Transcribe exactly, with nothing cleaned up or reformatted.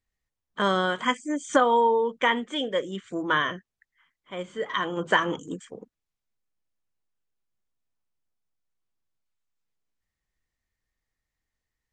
呃，它是收干净的衣服吗？还是肮脏衣服？